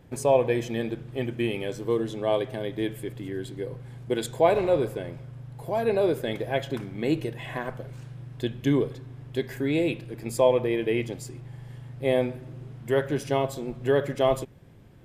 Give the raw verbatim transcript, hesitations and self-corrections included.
consolidation into, into being, as the voters in Riley County did fifty years ago. But it's quite another thing, quite another thing to actually make it happen, to do it, to create a consolidated agency. And Director Johnson, Director Johnson